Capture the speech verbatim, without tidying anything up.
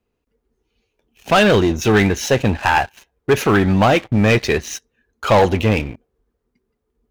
Finally, during the second half, referee Mike Mathis called the game.